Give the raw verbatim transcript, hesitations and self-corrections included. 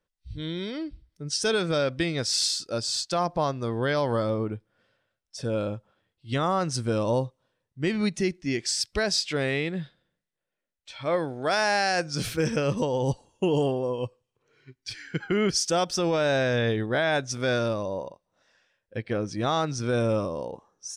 Hmm? Instead of uh, being a, a stop on the railroad to Yawnsville, maybe we take the express train to Radsville. Two stops away, Radsville. It goes Yawnsville,